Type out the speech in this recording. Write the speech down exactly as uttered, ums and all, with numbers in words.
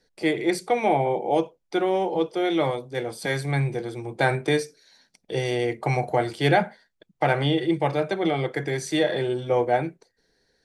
que es como otro, otro de los, de los X-Men, de los mutantes, eh, como cualquiera. Para mí, importante, bueno, lo que te decía, el Logan.